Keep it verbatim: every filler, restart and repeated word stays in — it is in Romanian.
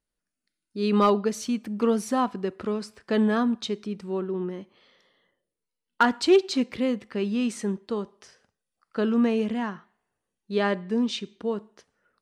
Ei m-au găsit grozav de prost că n-am citit volume. Acei ce cred că ei sunt tot, că lumea e rea, iar dânsii pot